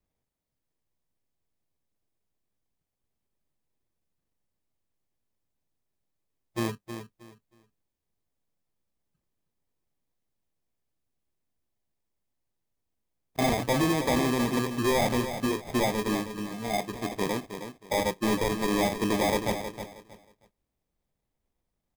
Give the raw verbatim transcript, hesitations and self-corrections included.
तभी मैं कहने का मतलब ये आदत की अच्छी आदत मैं आप इसे छोड़ें और अपने घर परिवार को दोबारा